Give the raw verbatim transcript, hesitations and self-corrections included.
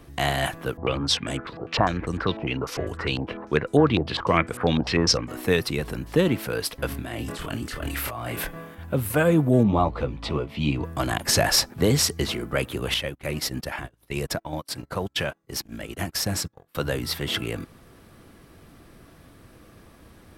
Air that runs from April the tenth until June the fourteenth, with audio described performances on the thirtieth and thirty-first of May twenty twenty-five. A very warm welcome to A View on Access. This is your regular showcase into how theatre, arts and culture is made accessible for those visually impaired.